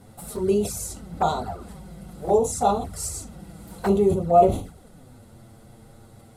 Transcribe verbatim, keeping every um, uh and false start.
fleece bottom, wool socks under the water